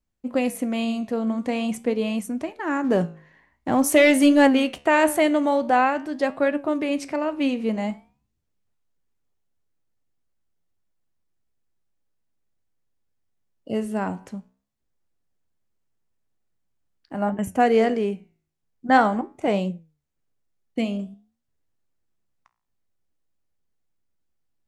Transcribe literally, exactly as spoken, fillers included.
conhecimento, não tem experiência, não tem nada. É um serzinho ali que está sendo moldado de acordo com o ambiente que ela vive, né? Exato. Ela não estaria ali. Não, não tem. Sim.